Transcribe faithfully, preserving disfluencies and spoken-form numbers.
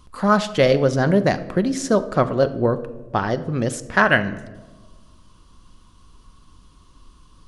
Cross J was under that pretty silk coverlet worked by the mist pattern.